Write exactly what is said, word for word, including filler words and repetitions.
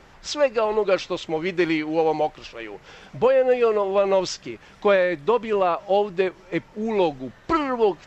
svega onoga što smo videli u ovom okršaju. Bojana Jovanovski, koja je dobila ovde ulogu prvog